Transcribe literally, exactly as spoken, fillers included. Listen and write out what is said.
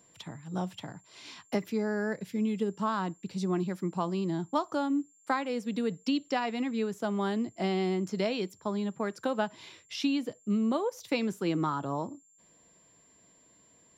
her. I loved her. If you're if you're new to the pod because you want to hear from Paulina, welcome. Fridays, we do a deep dive interview with someone, and today it's Paulina Porizkova. She's most famously a model.